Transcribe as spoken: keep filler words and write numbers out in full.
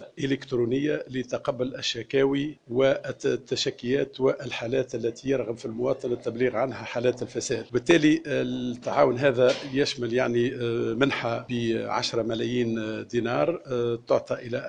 إلكترونية لتقبل الشكاوي والتشكيات والحالات التي يرغب في المواطن التبليغ عنها حالات الفساد. بالتالي التعاون هذا يشمل يعني منحة بعشرة ملايين دينار تعطى إلى